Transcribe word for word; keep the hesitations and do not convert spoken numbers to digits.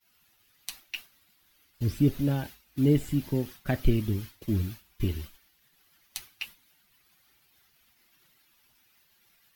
Osiepna ne siko katedo kuon pile.